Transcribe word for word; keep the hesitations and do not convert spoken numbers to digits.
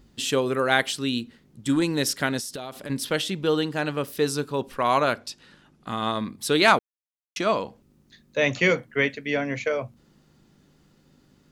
show that are actually doing this kind of stuff, and especially building kind of a physical product. Um, so yeah, show. Thank you. Great to be on your show.